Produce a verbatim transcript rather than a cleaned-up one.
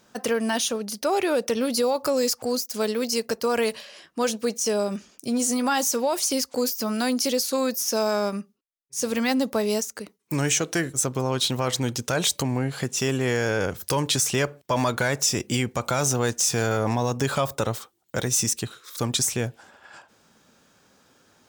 нашу аудиторию, это люди около искусства, люди, которые, может быть, и не занимаются вовсе искусством, но интересуются современной повесткой. Но еще ты забыла очень важную деталь, что мы хотели в том числе помогать и показывать молодых авторов российских в том числе.